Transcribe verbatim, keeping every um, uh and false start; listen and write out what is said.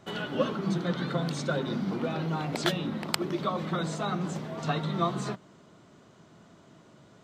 Welcome to Metricon Stadium for round nineteen, with the Gold Coast Suns taking on...